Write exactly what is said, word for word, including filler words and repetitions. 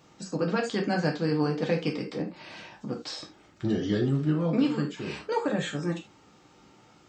Сколько? двадцать лет назад воевал этой ракетой-то. Вот. Не, я не убивал. Не вы. Ну, хорошо, значит.